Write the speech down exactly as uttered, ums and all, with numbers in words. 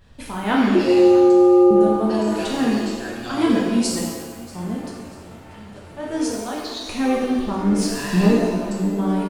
If I am the mother of time, I am at least on it. The feathers are lighter to carry than plums, more than my